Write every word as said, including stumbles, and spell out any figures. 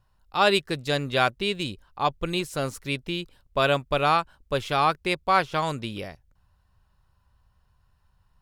हर इक जनजाति दी अपनी संस्कृति, परंपरा, पशाक ते भाशा होंदी ऐ।